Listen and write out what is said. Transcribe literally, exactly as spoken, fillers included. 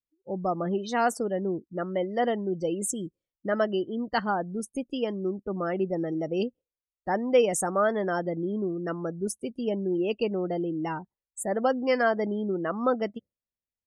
ಒಬ್ಬ ಮಹಿಷಾಸುರನು ನಮ್ಮೆಲ್ಲರನ್ನೂ ಜಯಿಸಿ ನಮಗೆ ಇಂತಹ ದುಸ್ಥಿತಿಯನ್ನುಂಟು ಮಾಡಿದನಲ್ಲವೇ? ತಂದೆಯ ಸಮಾನನಾದ ನೀನು ನಮ್ಮ ದುಸ್ಥಿತಿಯನ್ನು ಏಕೆ ನೋಡಲಿಲ್ಲ? ಸರ್ವಜ್ಞನಾದ ನೀನು ನಮ್ಮ ಗತಿ